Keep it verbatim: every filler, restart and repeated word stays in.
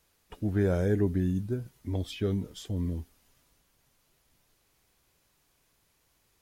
trouvé à El-Obeid, mentionne son nom.